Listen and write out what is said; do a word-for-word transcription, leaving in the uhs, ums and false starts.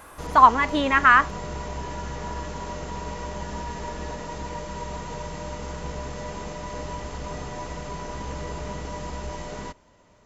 สองนาทีนะคะ